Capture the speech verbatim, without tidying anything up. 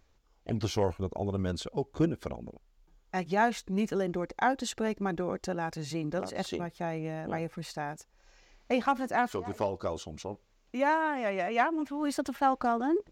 om te zorgen dat andere mensen ook kunnen veranderen. En juist niet alleen door het uit te spreken, maar door het te laten zien. Dat laten is echt zien. Wat jij, uh, ja. waar je voor staat. En je gaf het aan. Dat is ook de valkuil soms hoor. Ja, ja, ja, ja, want hoe is dat de valkuil dan?